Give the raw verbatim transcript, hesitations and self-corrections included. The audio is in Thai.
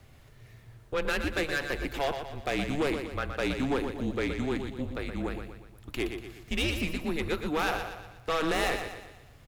วันนั้นที่ไปงานแต่งพี่ท็อปมันไปด้วยมันไปด้วยกูไปด้วยกูไปด้วยโอเคทีนี้สิ่งที่กูเห็นก็คือว่าตอนแรก